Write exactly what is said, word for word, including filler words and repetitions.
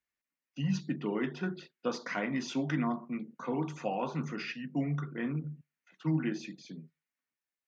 Dies bedeutet, dass keine sogenannten Code-Phasenverschiebungen zulässig sind.